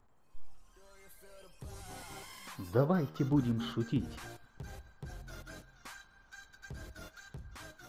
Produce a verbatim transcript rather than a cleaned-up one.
Давайте будем шутить.